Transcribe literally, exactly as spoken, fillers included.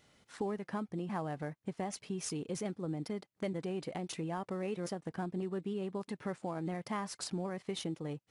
For the company, however, if S P C is implemented, then the data entry operators of the company would be able to perform their tasks more efficiently.